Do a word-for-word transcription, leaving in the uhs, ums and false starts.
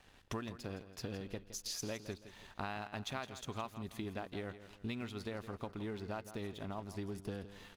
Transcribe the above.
brilliant to, to get selected. Uh, and Chad just took off in midfield that year. Lingers was there for a couple of years at that stage, and obviously was the